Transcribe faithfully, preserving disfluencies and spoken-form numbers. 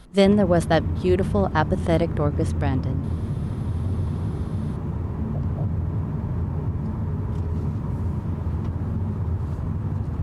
Then there was that beautiful, apathetic Dorcas Brandon.